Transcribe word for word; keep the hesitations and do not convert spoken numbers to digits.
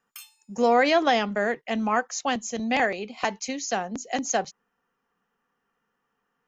Gloria Lambert and Mark Swenson married, had two sons, and subsequently